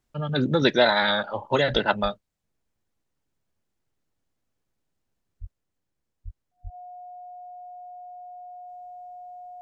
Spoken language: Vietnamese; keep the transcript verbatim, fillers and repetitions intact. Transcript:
nó, nó, nó dịch ra là hố đen tử thần mà.